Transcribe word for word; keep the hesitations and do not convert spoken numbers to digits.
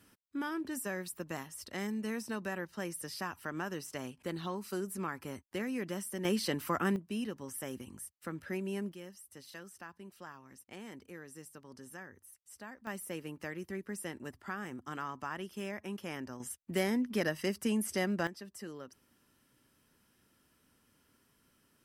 Mom deserves the best, and there's no better place to shop for Mother's Day than Whole Foods Market. They're your destination for unbeatable savings, from premium gifts to show-stopping flowers and irresistible desserts. Start by saving thirty-three percent with Prime on all body care and candles. Then get a fifteen-stem bunch of tulips.